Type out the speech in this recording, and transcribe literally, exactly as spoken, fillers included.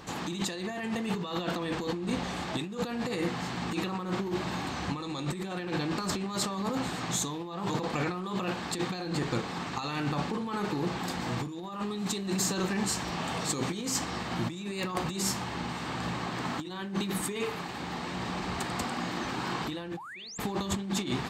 ఇది చదివారంటే మీకు బాగా అర్థమైపోతుంది. ఎందుకంటే ఇక్కడ మనకు మన మంత్రి గారైన గంటా శ్రీనివాసరావు గారు సోమవారం ఒక ప్రకటనలో చెప్పారని చెప్పారు. అలాంటప్పుడు మనకు గురువారం నుంచి ఎందుకు ఇస్తారు friends? So please be wear of this. ఇలాంటి ఫేక్ ఇలాంటి ఫేక్ ఫొటోస్ నుంచి